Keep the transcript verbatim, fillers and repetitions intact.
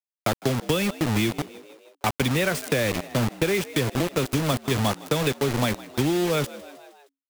Acompanhe comigo. A primeira série são três perguntas, uma afirmação, depois mais duas,